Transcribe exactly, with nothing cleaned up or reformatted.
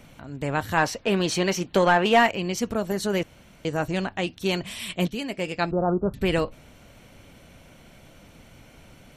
de bajas emisiones, y todavía en ese proceso de estabilización hay quien entiende que hay que cambiar hábitos, pero